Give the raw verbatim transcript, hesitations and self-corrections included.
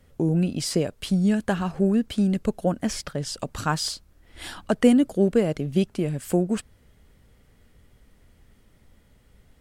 Unge, især piger, der har hovedpine på grund af stress og pres. Og denne gruppe er det vigtigt at have fokus